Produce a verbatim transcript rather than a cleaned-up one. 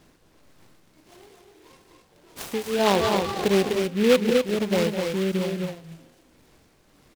сериал скрытые двери первая серия